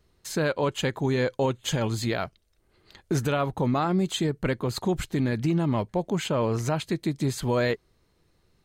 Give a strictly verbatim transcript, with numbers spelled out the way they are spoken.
se očekuje od Chelsea. Zdravko Mamić je preko skupštine Dinama pokušao zaštititi svoje